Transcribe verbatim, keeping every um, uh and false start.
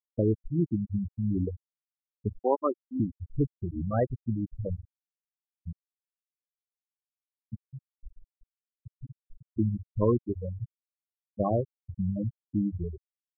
by refusing to heal the former use of history might actually come. In historic events, dark and night seasons